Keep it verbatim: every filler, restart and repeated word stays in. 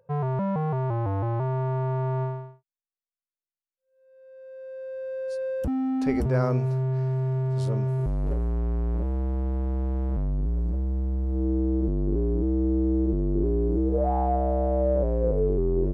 Take it down to some